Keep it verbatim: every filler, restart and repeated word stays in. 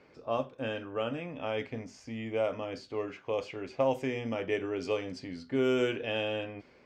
Up and running, I can see that my storage cluster is healthy, my data resiliency is good, and